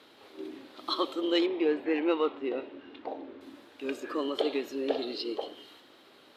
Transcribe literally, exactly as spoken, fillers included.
Altındayım, gözlerime batıyor. Gözlük olmasa gözüme girecek.